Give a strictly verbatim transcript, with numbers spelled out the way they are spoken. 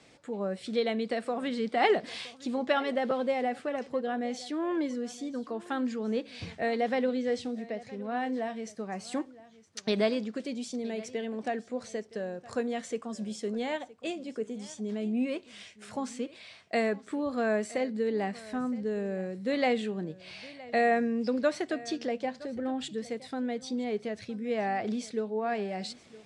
pour filer la métaphore végétale, qui vont permettre d'aborder à la fois la programmation, mais aussi, donc en fin de journée, euh, la valorisation du patrimoine, la restauration, et d'aller du côté du cinéma expérimental pour cette euh, première séquence buissonnière, et du côté du cinéma muet français euh, pour euh, celle de la fin de, de la journée. Euh, donc dans cette optique, la carte blanche de cette fin de matinée a été attribuée à Alice Leroy et à